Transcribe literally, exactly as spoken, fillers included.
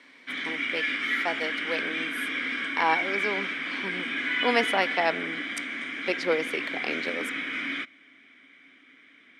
kind of big feathered wings. Uh, it was all kind of almost like um, Victoria's Secret angels.